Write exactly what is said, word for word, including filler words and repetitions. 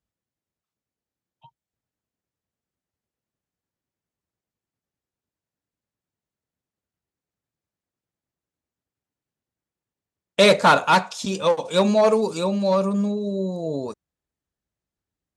É, cara, aqui eu, eu moro, eu moro no